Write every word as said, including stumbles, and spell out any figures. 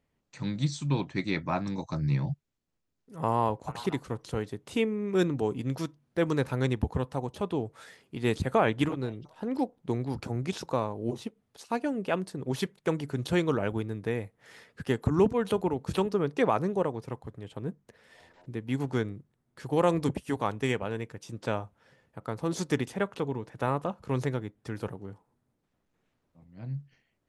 경기 수도 되게 많은 것 같네요. 아, 확실히 그렇죠. 이제 팀은 뭐 인구 때문에 당연히 뭐 그렇다고 쳐도 이제 제가 알기로는 한국 농구 경기 수가 오십사 경기, 아무튼 오십 경기 근처인 걸로 알고 있는데 그게 글로벌적으로 그 정도면 꽤 많은 거라고 들었거든요, 저는. 근데 미국은 그거랑도 비교가 안 되게 많으니까 진짜 약간 선수들이 체력적으로 대단하다? 그런 생각이 들더라고요. 그러면